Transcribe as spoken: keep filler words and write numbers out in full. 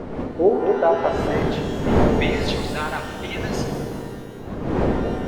Outro dataset, em vez de usar apenas